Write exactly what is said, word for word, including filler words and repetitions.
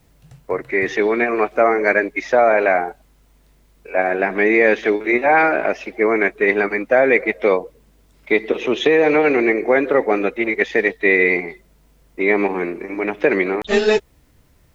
porque según él no estaban garantizadas la, la, las medidas de seguridad, así que bueno, este es lamentable que esto que esto suceda, ¿no? En un encuentro cuando tiene que ser, este digamos, en, en buenos términos.